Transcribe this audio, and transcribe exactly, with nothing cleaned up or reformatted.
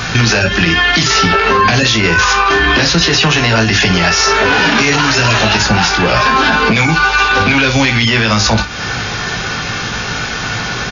nous a appelés ici, à l'A G F, l'Association Générale des Feignasses, et elle nous a raconté son histoire. Nous, nous l'avons aiguillé vers un centre